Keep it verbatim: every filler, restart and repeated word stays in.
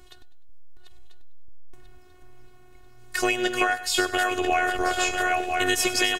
Clean the crack surface with a wire brush. In this example,